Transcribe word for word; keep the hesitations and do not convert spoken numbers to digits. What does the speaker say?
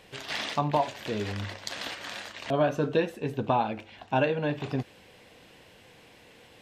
Unboxing. Alright, so this is the bag. I don't even know if you can